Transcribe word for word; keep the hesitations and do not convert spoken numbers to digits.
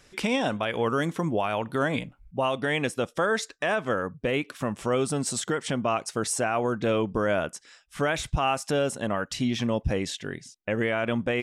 You can by ordering from Wild Grain. Wild Grain is the first ever bake from frozen subscription box for sourdough breads, fresh pastas, and artisanal pastries. Every item baked